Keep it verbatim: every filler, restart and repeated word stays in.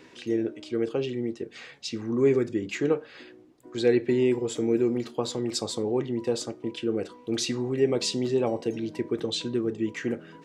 kilométrage illimité. Si vous louez votre véhicule, vous allez payer grosso modo mille trois cents à mille cinq cents euros limité à cinq mille kilomètres. Donc si vous voulez maximiser la rentabilité potentielle de votre véhicule